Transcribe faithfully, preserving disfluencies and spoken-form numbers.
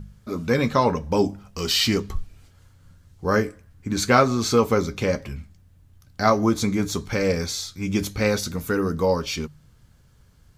They didn't call it a boat, a ship, right? He disguises himself as a captain, outwits and gets a pass. He gets past the Confederate guard ship.